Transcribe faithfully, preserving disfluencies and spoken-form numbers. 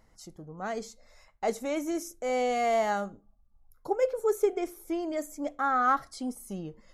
e tudo mais, às vezes, é... como é que você define assim, a arte em si?